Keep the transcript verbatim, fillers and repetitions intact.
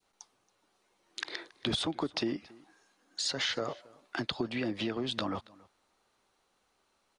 De son côté, Sasha introduit un virus dans leur